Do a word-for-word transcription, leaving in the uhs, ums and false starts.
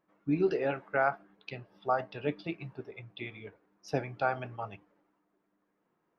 Wheeled aircraft can fly directly into the interior, saving time and money.